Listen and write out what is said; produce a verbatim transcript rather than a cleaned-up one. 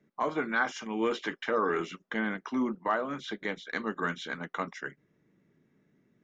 Other nationalistic terrorism can include violence against immigrants in a country.